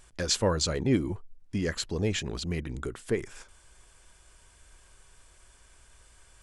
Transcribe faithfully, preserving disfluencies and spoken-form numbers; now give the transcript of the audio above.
As far as I knew, the explanation was made in good faith.